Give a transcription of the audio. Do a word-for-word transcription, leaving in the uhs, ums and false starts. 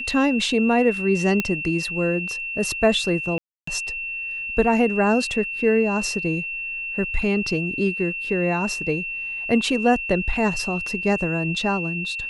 At times she might have resented these words, especially the last, but I had roused her curiosity, her panting, eager curiosity, and she let them pass altogether unchallenged.